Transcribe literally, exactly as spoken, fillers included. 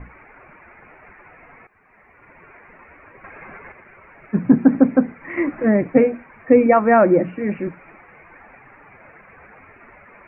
对，可以可以，要不要也试试？